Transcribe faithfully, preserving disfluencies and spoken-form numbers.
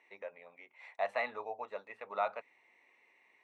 करनी होंगी। ऐसा इन लोगों को जल्दी से बुलाकर